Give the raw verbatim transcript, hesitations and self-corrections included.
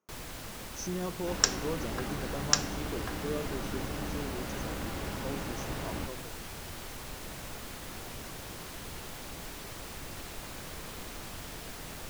新加坡很多奖学金的颁发机构都要求学生收入至少比高数十毫科目。